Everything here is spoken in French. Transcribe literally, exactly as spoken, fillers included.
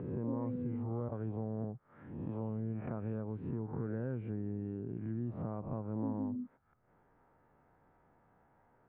forcément, ces joueurs, ils ont, ils ont eu une carrière aussi au collège et lui, ça n'a pas vraiment...